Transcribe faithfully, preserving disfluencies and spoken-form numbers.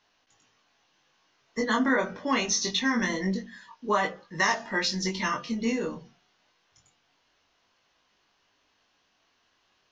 The number of points determined what that person's account can do.